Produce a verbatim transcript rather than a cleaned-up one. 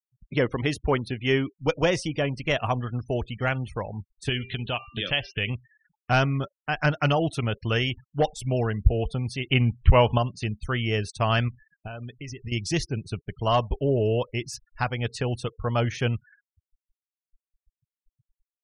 you know, from his point of view, wh- where's he going to get one hundred forty grand from to conduct the yep. testing? Um, and, and ultimately, what's more important in twelve months, in three years' time? Um, is it the existence of the club, or it's having a tilt at promotion?